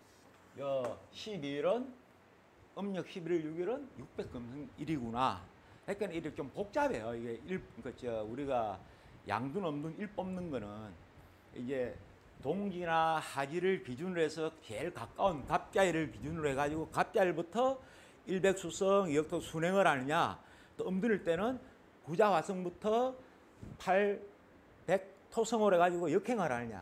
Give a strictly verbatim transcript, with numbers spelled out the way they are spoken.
십일은 음력 십일월 육일은 육백금승일이구나. 그러니까 이렇게 좀 복잡해요. 이게 일, 그, 저, 우리가 양둔, 음둔, 일 뽑는 거는 이제 동지나 하지를 기준으로 해서 제일 가까운 갑자일을 기준으로 해가지고 갑자일부터 일백수성, 이역도 순행을 하느냐, 또 음둔일 때는 구자화성부터 팔백토성을 해가지고 역행을 하느냐.